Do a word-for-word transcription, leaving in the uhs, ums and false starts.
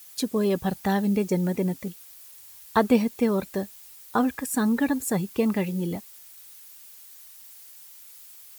മരിച്ചുപോയ ഭർത്താവിൻ്റെ ജന്മദിനത്തിൽ അദ്ദേഹത്തെ ഓർത്ത് അവൾക്ക് സങ്കടം സഹിക്കാൻ കഴിഞ്ഞില്ല.